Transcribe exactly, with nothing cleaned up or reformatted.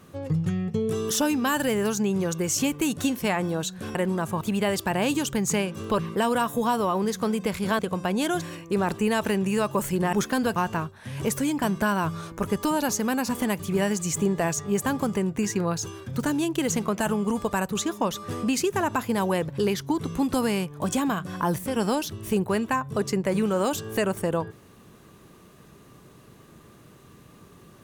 Soy madre de dos niños de siete y quince años. En una foto actividades para ellos pensé, por Laura ha jugado a un escondite gigante con compañeros y Martina ha aprendido a cocinar buscando a gata. Estoy encantada porque todas las semanas hacen actividades distintas y están contentísimos. ¿Tú también quieres encontrar un grupo para tus hijos? Visita la página web lescut punto be o llama al cero dos cincuenta ochenta y uno dos cero cero.